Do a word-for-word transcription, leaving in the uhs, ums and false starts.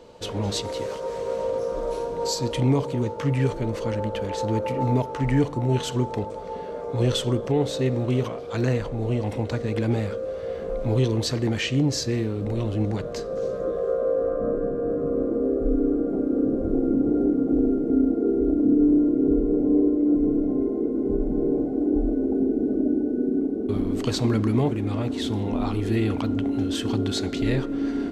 Sur le cimetière. C'est une mort qui doit être plus dure qu'un naufrage habituel. Ça doit être une mort plus dure que mourir sur le pont. Mourir sur le pont, c'est mourir à l'air, mourir en contact avec la mer. Mourir dans une salle des machines, c'est euh, mourir dans une boîte. Euh, vraisemblablement, les marins qui sont arrivés en rade, sur rade de Saint-Pierre